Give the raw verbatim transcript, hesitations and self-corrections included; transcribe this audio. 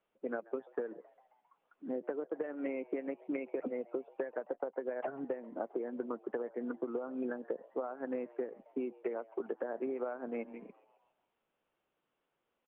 ඉතින් අපොස්තල එතකොට දැන් මේ කෙනෙක් මේක මේ පුස්තක අතපත ගාන දැන් අපි ඇඳුමකට වැටෙන්න පුළුවන් ඊළඟට වාහනයක සීට් එකක් උඩට හරි වාහනේ